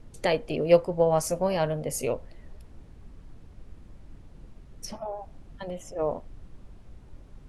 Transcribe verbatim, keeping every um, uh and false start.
きたいっていう欲望はすごいあるんですよ。そうなんですよ。